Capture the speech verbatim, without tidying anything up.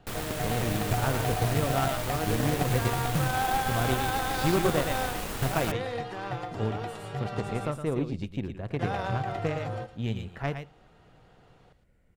あるとこのような余裕も出てくる。つまり仕事で高い効率、そして生産性を維持できるだけではなくて、家に帰って